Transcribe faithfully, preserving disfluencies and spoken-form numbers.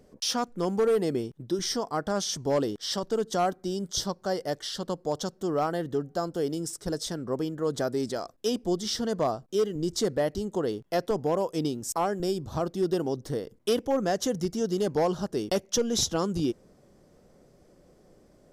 সাত নম্বরে নেমে দুইশো আঠাশ বলে সতেরো চার তিন ছক্কায় একশত পঁচাত্তর রানের দুর্দান্ত ইনিংস খেলেছেন রবীন্দ্র জাদেজা। এই পজিশনে বা এর নিচে ব্যাটিং করে এত বড় ইনিংস আর নেই ভারতীয়দের মধ্যে। এরপর ম্যাচের দ্বিতীয় দিনে বল হাতে একচল্লিশ রান দিয়ে